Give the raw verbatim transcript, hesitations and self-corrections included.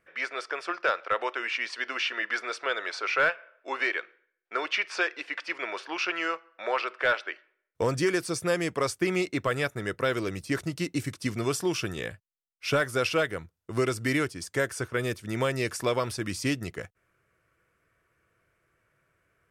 Бизнес-консультант, работающий с ведущими бизнесменами США, уверен, научиться эффективному слушанию может каждый. Он делится с нами простыми и понятными правилами техники эффективного слушания. Шаг за шагом вы разберетесь, как сохранять внимание к словам собеседника,